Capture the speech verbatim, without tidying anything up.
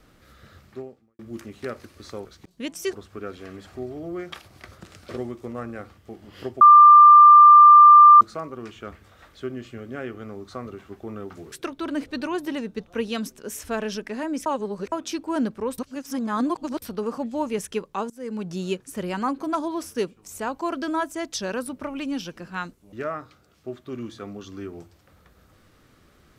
До майбутніх я підписав від всіх розпорядження міського голови про виконання про Олександровича. Сьогоднішнього дня Євген Олександрович виконує обов'язки. Структурних підрозділів і підприємств сфери ЖКГ міська Волги очікує не просто виконання посадових обов'язків, а взаємодії. Сергій Ананко наголосив, вся координація через управління ЖКГ. Я повторюся, можливо,